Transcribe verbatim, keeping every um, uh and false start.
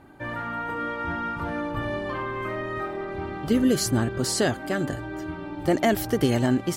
Du lyssnar på Sökandet, den elfte delen i